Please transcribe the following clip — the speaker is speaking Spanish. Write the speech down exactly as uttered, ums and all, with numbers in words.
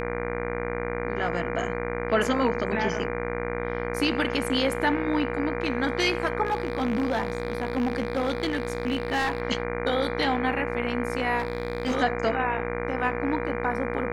la verdad. Por eso me gustó claro. muchísimo. Sí, porque sí está muy como que no te deja como que con dudas, o sea, como que todo te lo explica, todo te da una referencia, exacto. Te va, te va como que paso por